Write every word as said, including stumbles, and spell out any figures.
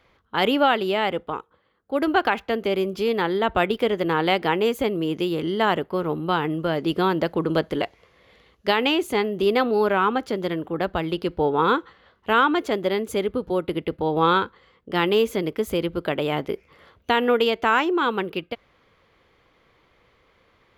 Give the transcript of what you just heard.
அறிவாளியாக இருப்பான். குடும்ப கஷ்டம் தெரிஞ்சு நல்லா படிக்கிறதுனால கணேசன் மீது எல்லாருக்கும் ரொம்ப அன்பு அதிகம் அந்த குடும்பத்தில். கணேசன் தினமும் ராமச்சந்திரன் கூட பள்ளிக்கு போவான். ராமச்சந்திரன் செருப்பு போட்டுக்கிட்டு போவான். கணேசனுக்கு செருப்பு கிடையாது. தன்னுடைய தாய் மாமன் கிட்ட